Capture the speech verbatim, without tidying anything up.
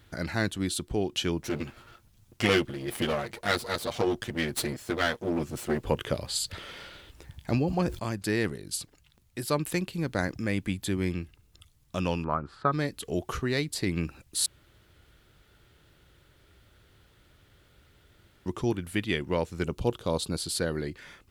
and how do we support children globally, if you like, as, as a whole community throughout all of the three podcasts. And what my idea is, is I'm thinking about maybe doing an online summit or creating recorded video rather than a podcast necessarily,